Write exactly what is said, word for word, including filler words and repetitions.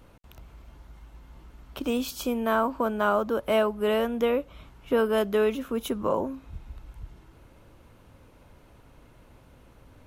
Cristiano Ronaldo é o grande jogador de futebol.